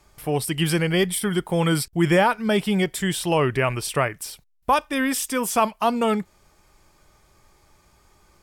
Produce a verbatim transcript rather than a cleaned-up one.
Forster gives it an edge through the corners without making it too slow down the straights. But there is still some unknown